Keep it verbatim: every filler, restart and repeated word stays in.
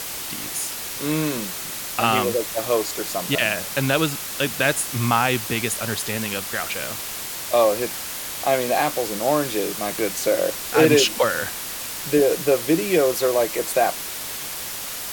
Mm. And um, he was like the host or something. Yeah, and that was like that's my biggest understanding of Groucho. Oh, it, I mean, apples and oranges, my good sir. I'm it is, sure. The the videos are like it's that